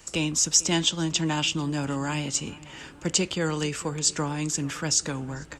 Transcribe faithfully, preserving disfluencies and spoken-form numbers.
gained substantial international notoriety, particularly for his drawings and fresco work.